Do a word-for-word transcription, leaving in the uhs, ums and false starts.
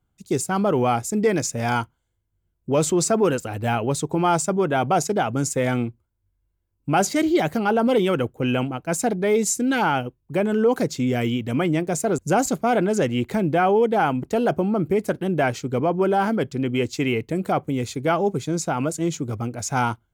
suke samarwa sun daina saya. Wasu saboda tsada, wasu kuma saboda ba su da abin sayan. Masu sharhi akan al'amuran yau da kullum a ƙasar dai suna ganin lokaci yayi da manyan ƙasar za su fara nazari kan dawo da tallafin man fetur ɗin da shugaba Bola Ahmed Tinubu ya cire tun kafin ya shiga ofishinsa a matsayin shugaban ƙasa.